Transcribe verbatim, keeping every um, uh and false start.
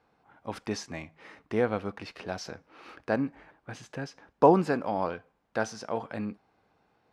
auf Disney. Der war wirklich klasse. Dann, was ist das? Bones and All. Das ist auch ein